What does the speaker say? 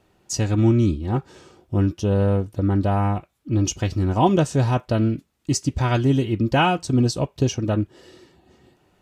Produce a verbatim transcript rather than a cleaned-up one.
Zeremonie, ja. Und äh, wenn man da einen entsprechenden Raum dafür hat, dann ist die Parallele eben da, zumindest optisch, und dann